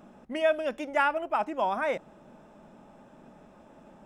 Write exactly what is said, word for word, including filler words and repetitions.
เมียมึงกินยาบ้างหรือเปล่าที่หมอให้